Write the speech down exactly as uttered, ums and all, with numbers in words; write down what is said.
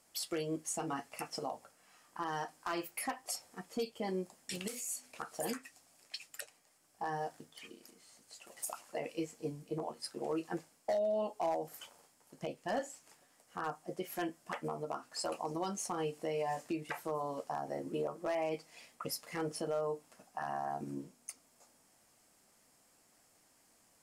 spring summer catalogue. Uh, I've cut, I've taken this pattern, uh, which is, let's talk about, there it is in, in all its glory, and all of the papers have a different pattern on the back. So on the one side they are beautiful, uh, they're real red, crisp cantaloupe, um,